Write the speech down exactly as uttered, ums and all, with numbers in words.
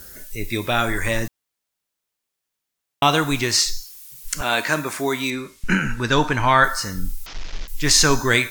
If you'll bow your head. Father, we just uh, come before you with open hearts and just so grateful